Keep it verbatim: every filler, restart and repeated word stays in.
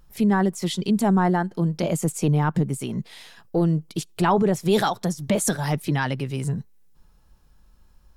Finale zwischen Inter Mailand und der S S C Neapel gesehen. Und ich glaube, das wäre auch das bessere Halbfinale gewesen.